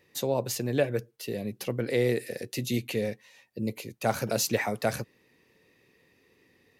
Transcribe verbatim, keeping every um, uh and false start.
سواء بس إن لعبة يعني تربل اي تجيك إنك تأخذ أسلحة وتأخذ